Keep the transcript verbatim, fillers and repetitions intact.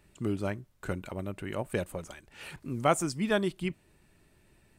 Müll sein, könnte aber natürlich auch wertvoll sein. Was es wieder nicht gibt,